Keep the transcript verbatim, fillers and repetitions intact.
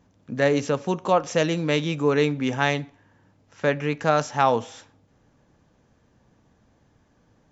there is a food court selling Maggi Goreng behind Frederica's house